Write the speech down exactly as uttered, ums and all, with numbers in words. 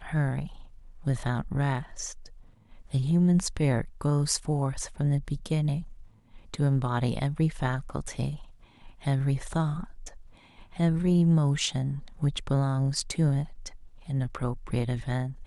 hurry, without rest. The human spirit goes forth from the beginning to embody every faculty, every thought, every emotion which belongs to it in appropriate event.